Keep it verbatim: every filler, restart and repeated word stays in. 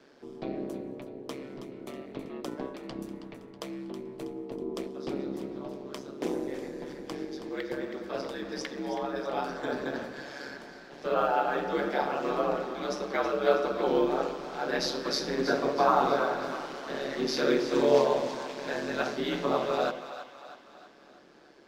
Sicuramente un puzzle di testimone tra, tra i due casi, no? In questo caso di Alta Corona, adesso presidente papà, eh, inserito eh, nella FIBA.